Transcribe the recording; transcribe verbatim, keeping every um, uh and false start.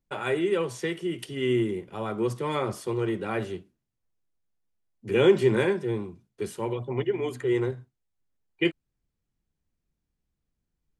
Aí eu sei que, que Alagoas tem uma sonoridade grande, né? Tem, o pessoal gosta muito de música aí, né? Que-